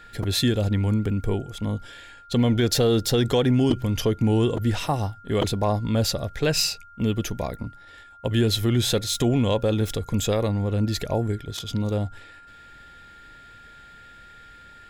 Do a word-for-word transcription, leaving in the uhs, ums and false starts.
kapacier, der har de mundbind på og sådan noget. Så man bliver taget, taget godt imod på en tryg måde, og vi har jo altså bare masser af plads nede på Tobakken. Og vi har selvfølgelig sat stolene op alt efter koncerterne, hvordan de skal afvikles og sådan noget der.